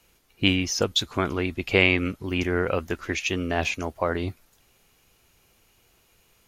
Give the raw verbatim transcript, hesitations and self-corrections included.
He subsequently became leader of the Christian National Party.